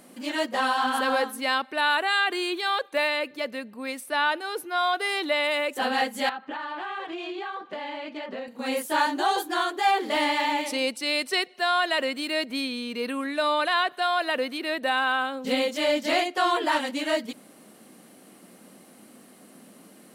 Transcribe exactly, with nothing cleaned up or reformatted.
Ça veut dire plarariantec, y a de guisanos non délec. Ça veut dire plarariantec, y a de guisanos non délec. Tché tché tché tant la redit le dit, et roulons la tant la redit le da. Tché tché tché tant la redit le dit.